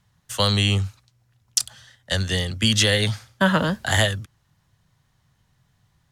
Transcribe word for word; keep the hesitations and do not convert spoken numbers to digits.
for me. And then B J. Uh-huh. I had